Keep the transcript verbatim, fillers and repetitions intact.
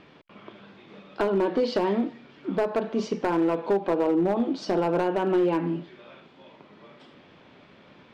El mateix any va participar en la Copa del Món celebrada a Miami.